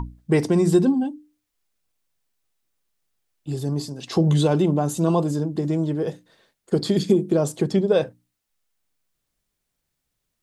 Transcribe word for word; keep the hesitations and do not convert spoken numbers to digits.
Batman'i izledin mi? İzlemişsindir. Çok güzel değil mi? Ben sinemada izledim. Dediğim gibi kötü biraz kötüydü de.